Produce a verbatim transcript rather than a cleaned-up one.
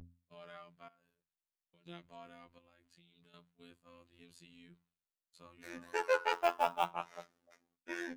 bought out by, or not bought out, but like teamed up with uh, the M C U. So you know.